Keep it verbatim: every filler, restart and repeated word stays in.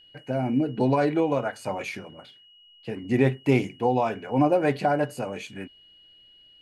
tamam mı? Dolaylı olarak savaşıyorlar. Yani direkt değil, dolaylı. Ona da vekalet savaşı dedi.